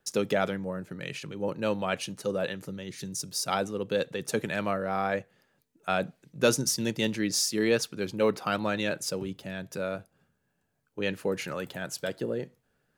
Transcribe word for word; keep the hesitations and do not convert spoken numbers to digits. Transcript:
still gathering more information. We won't know much until that inflammation subsides a little bit. They took an M R I. Uh, doesn't seem like the injury is serious, but there's no timeline yet, so we can't. Uh, we unfortunately can't speculate.